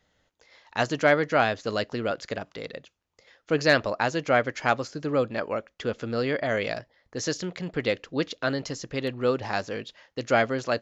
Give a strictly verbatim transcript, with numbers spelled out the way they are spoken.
As the driver drives, the likely routes get updated. For example, as a driver travels through the road network to a familiar area, the system can predict which unanticipated road hazards the driver is likely